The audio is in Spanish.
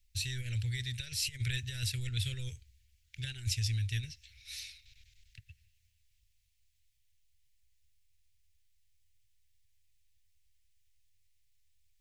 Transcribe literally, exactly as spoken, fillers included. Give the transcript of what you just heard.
si duela un poquito y tal, siempre ya se vuelve solo ganancia, ¿sí me entiendes?